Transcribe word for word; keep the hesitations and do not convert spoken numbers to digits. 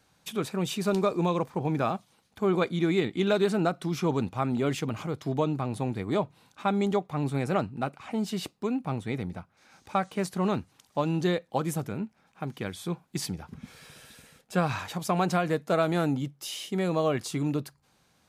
주도 새로운 시선과 음악으로 풀어봅니다. 토요일과 일요일 일라디오에서는 낮 두 시 오 분, 밤 열 시 오 분 하루에 두 번 방송되고요. 한민족 방송에서는 낮 한 시 십 분 방송이 됩니다. 팟캐스트로는 언제 어디서든 함께할 수 있습니다. 자, 협상만 잘 됐다라면 이 팀의 음악을 지금도 듣고